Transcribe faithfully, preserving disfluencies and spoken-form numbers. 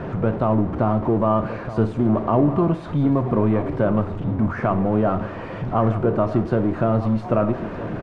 Beta Luptáková se svým autorským projektem Duša moja. Alžběta sice vychází z tradice